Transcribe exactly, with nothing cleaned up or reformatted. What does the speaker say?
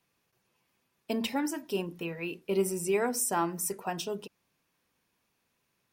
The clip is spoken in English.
In terms of game theory, it is a zero-sum sequential game.